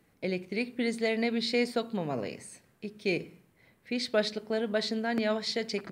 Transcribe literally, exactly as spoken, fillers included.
Elektrik prizlerine bir şey sokmamalıyız. iki. Fiş başlıkları başından yavaşça çekmeliyiz.